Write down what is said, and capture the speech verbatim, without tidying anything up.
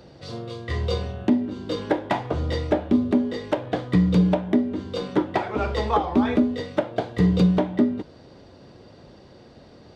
来过来，东道，来。